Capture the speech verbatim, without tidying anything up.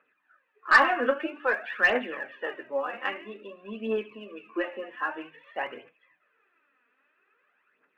I am looking for treasure, said the boy, and he immediately regretted having said it.